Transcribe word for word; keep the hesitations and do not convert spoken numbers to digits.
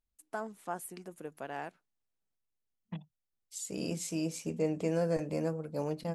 Es tan fácil de preparar. Sí, sí, sí, te entiendo, te entiendo, porque muchas